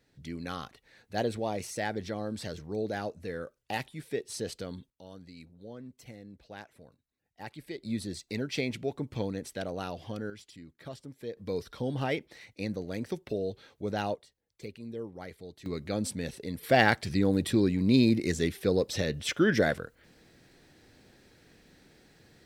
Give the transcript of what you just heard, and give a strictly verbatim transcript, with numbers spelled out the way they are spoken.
do not. That is why Savage Arms has rolled out their AccuFit system on the one ten platform. AccuFit uses interchangeable components that allow hunters to custom fit both comb height and the length of pull without taking their rifle to a gunsmith. In fact, the only tool you need is a Phillips head screwdriver.